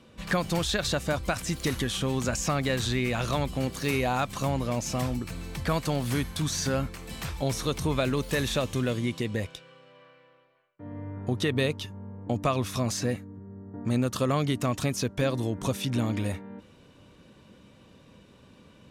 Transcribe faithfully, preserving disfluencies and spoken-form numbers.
Quand on cherche à faire partie de quelque chose, à s'engager, à rencontrer, à apprendre ensemble, quand on veut tout ça, on se retrouve à l'Hôtel Château-Laurier Québec. Au Québec, on parle français, mais notre langue est en train de se perdre au profit de l'anglais.